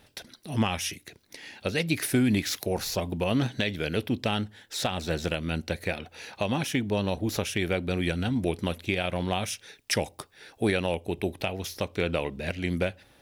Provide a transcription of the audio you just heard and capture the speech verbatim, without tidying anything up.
A másik. Az egyik Főnix korszakban, negyvenöt után százezren mentek el. A másikban, a huszas években ugyan nem volt nagy kiáramlás, csak olyan alkotók távoztak például Berlinbe,